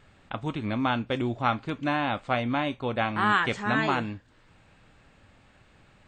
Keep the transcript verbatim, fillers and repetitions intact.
อ่ะพูดถึงน้ำมันไปดูความคืบหน้าไฟไหม้โกดังเก็บน้ำมัน